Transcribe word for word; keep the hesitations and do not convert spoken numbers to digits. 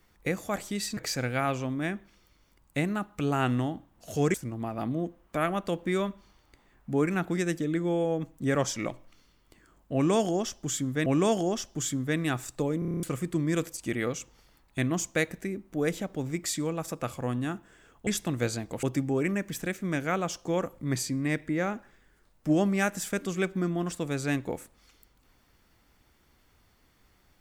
έχω αρχίσει να εξεργάζομαι ένα πλάνο χωρίς την ομάδα μου, πράγμα το οποίο μπορεί να ακούγεται και λίγο γερόσιλο. Ο λόγος που συμβαίνει, ο λόγος που συμβαίνει αυτό είναι η στροφή του Μύρωτιτς κυρίως, ενός παίκτη που έχει αποδείξει όλα αυτά τα χρόνια στον Βεζέγκοφ ότι μπορεί να επιστρέφει μεγάλα σκορ με συνέπεια που όμοιά της φέτος βλέπουμε μόνο στο Βεζέγκοφ.